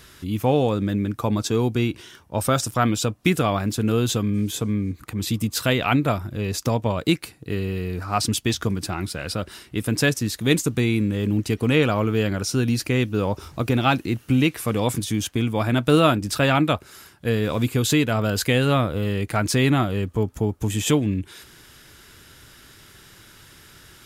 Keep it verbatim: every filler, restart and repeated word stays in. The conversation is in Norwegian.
i foråret, men, men kommer til O B, og først og fremmest så bidrager han til noget, som, som kan man sige, de tre andre øh, stopper ikke øh, har som spidskompetence. Altså et fantastisk venstreben, øh, nogle diagonale afleveringer, der sidder lige i skabet, og, og generelt et blik for det offensive spil, hvor han er bedre end de tre andre. Øh, og vi kan jo se, at der har været skader, øh, karantæner øh, på, på positionen.